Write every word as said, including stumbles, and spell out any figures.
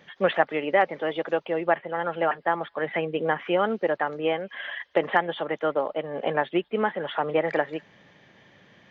nuestra prioridad. Entonces yo creo que hoy Barcelona nos levantamos con esa indignación, pero también pensando sobre todo en, en las víctimas, en los familiares de las víctimas.